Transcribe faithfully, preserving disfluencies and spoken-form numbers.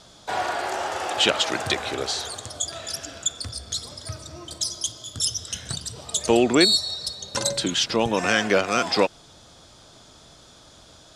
Just ridiculous. Baldwin, too strong on Hanga, that drop.